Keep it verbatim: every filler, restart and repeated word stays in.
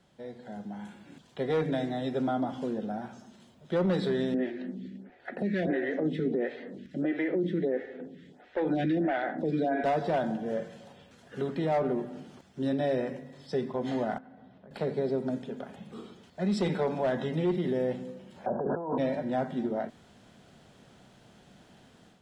အဲ့ခါမှာတကယ်နိုင်ငံရေးသမားမှဟုတ်ရလားပြောမယ်ဆိုရင်အထက်ကနေအုပ်ချုပ်တဲ့အမေမေအုပ်ချုပ်တဲ့ပုံစံလေးမှာပုံစံသားကြနေတဲ့လူတယောက်လူမြင်တဲ့စိတ်ခေါ်မှုကအခက်အခဲဆုံးပဲဖြစ်ပါတယ်အဲ့ဒီစိတ်ခေါ်မှုကဒီနေ့ထိလည်းအတူနဲ့အများပြည်သူက